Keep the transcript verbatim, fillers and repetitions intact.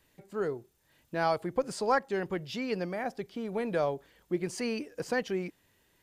through. Now, if we put the selector and put G in the master key window, we can see essentially